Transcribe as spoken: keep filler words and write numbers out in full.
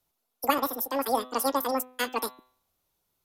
Igual a veces necesitamos ayuda, pero siempre salimos a flote.